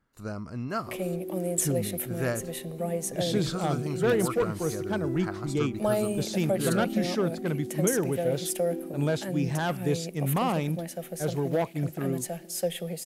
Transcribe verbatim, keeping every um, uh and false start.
them enough on the installation for my exhibition Rise This is uh, very important for us to kind of recreate the scene, because I'm not too sure it's going to be familiar with us unless we have this in mind as we're walking through